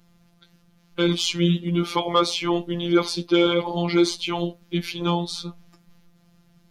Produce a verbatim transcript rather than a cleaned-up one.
Elle suit une formation universitaire en gestion et finance.